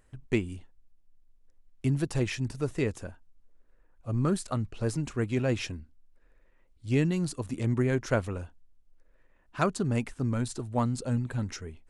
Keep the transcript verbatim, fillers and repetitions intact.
B. Invitation to the theatre. A most unpleasant regulation. Yearnings of the embryo traveller. How to make the most of one's own country.